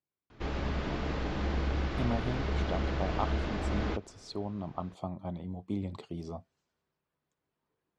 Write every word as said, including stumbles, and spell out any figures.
Immerhin stand bei acht von zehn Rezessionen am Anfang eine Immobilienkrise.